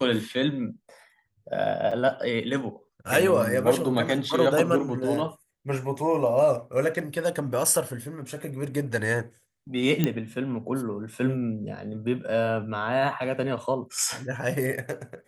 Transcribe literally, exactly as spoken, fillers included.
الفيلم آه لا يقلبه. ايوه يا كان باشا، برضو ما وكان كانش ادواره ياخد دور دايما بطولة. مش بطولة، اه ولكن كده كان بيأثر في الفيلم بشكل كبير جدا يعني. بيقلب الفيلم كله، الفيلم يعني بيبقى معاه حاجة تانية خالص. ده حقيقة.